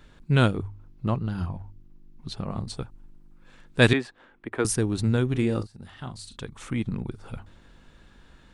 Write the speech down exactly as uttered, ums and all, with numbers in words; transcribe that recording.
"No, not now," was her answer. "That is, because there was nobody else in the house to take Frieden with her."